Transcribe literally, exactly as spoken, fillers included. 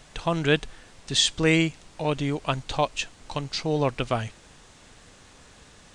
one hundred display, audio and touch controller device.